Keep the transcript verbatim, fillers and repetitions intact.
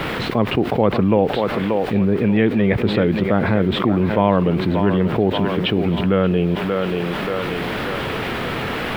I've talked quite a lot, quite a lot in the in the opening episodes about how the school environment is really important for children's learning. learning, learning.